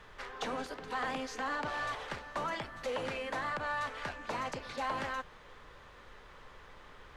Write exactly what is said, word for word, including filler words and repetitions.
Чувства твои слова, боль ты виноват, объятия я.